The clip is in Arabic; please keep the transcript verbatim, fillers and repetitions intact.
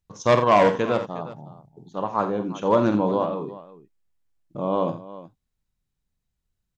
بتسرع وكده، فبصراحة عجبني، شوقني الموضوع قوي. اه.